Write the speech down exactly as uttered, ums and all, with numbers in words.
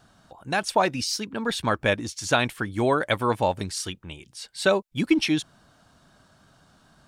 And that's why the Sleep Number Smart Bed is designed for your ever-evolving sleep needs. So you can choose